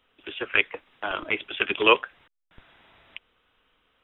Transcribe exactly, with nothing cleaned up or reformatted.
specific um, a specific look.